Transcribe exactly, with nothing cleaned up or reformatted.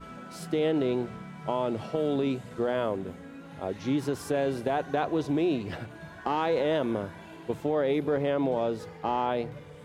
standing on holy ground. Uh, Jesus says that that was me. I am. Before Abraham was, I